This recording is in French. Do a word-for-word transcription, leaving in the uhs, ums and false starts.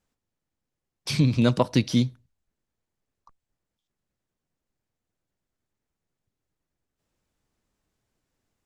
N'importe qui.